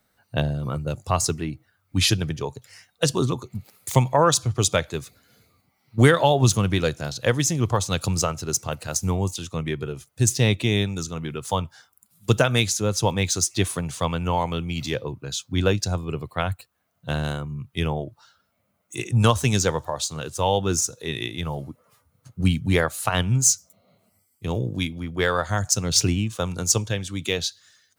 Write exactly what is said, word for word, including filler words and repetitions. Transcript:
um, and that possibly we shouldn't have been joking. I suppose, look, from our perspective, we're always going to be like that. Every single person that comes onto this podcast knows there's going to be a bit of piss taking, there's going to be a bit of fun, but that makes that's what makes us different from a normal media outlet. We like to have a bit of a crack. Um, you know, it, nothing is ever personal. It's always, it, you know, we we are fans. You know, we we wear our hearts on our sleeve, and, and sometimes we get